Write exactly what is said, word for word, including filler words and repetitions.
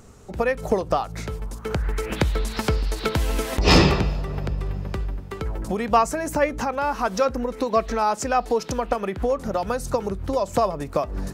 ଉପରେ ଖୋଳତାଡ଼। पुरी बासणी साई थाना हाजत मृत्यु घटना आसिला पोस्टमार्टम रिपोर्ट रमेश को मृत्यु अस्वाभाविक।